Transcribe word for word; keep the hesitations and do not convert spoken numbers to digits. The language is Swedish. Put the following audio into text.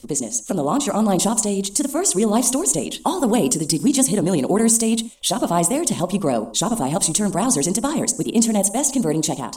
business. From the launch your online shop stage to the first real life store stage, all the way to the did we just hit a million orders stage, Shopify is there to help you grow. Shopify helps you turn browsers into buyers with the internet's best converting checkout.